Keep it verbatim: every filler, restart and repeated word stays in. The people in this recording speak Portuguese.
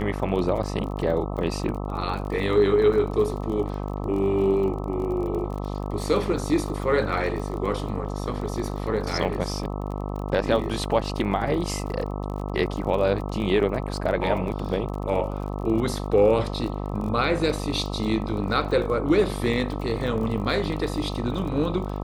time famosão, assim, que é o conhecido. Ah, tem. Eu, eu, eu, eu torço pro, pro, pro, pro São Francisco forty-niners. Eu gosto muito. São Francisco forty-niners. São Francisco. Esse é um dos esportes que mais é, é que rola dinheiro, né? Que os caras ganham muito bem. Ó, o esporte mais assistido na tele... O evento que reúne mais gente assistida no mundo